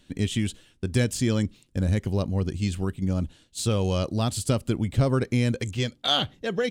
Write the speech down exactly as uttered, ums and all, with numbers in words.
issues, the debt ceiling, and a heck of a lot more that he's working on. So uh, lots of stuff that we covered. And again, ah, yeah, break.